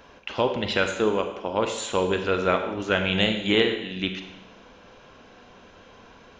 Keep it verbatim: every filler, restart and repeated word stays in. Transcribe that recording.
تاب نشسته و پاهاش ثابت رو زمینه. یه لیپتون